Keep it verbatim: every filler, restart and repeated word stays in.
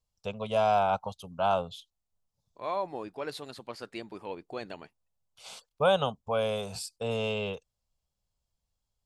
tengo ya acostumbrados. ¿Cómo? ¿Y cuáles son esos pasatiempos y hobbies? Cuéntame. Bueno, pues eh,